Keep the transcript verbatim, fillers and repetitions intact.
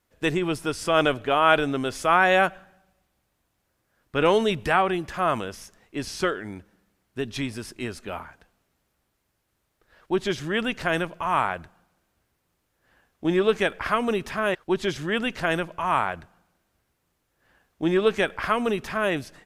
that he was the Son of God and the Messiah, but only doubting Thomas is certain that Jesus is God. Which is really kind of odd. When you look at how many times, which is really kind of odd. When you look at how many times